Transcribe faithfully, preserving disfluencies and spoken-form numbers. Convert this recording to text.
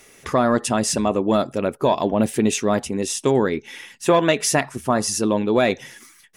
prioritize some other work that I've got. I want to finish writing this story. So I'll make sacrifices along the way.